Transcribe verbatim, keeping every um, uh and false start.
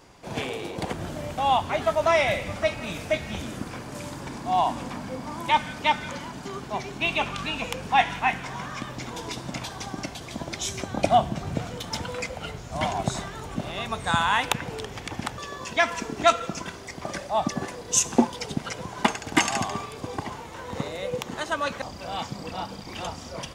とはいそこ前へステッキーステッキーおキャップキャップお元気よく元気よくはいはいおよしえーもう一回キャップキャップおおえーよっしゃもう一回あああ